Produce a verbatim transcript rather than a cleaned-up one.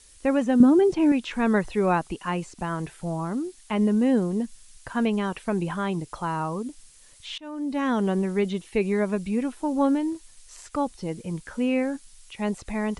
There was a momentary tremor throughout the ice-bound form, and the moon, coming out from behind a cloud, shone down on the rigid figure of a beautiful woman sculpted in clear, transparent